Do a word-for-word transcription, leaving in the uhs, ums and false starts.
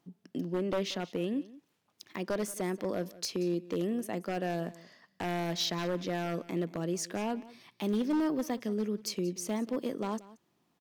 window shopping, I got a sample of two things. I got a, a shower gel and a body scrub. And even though it was like a little tube sample, it lasted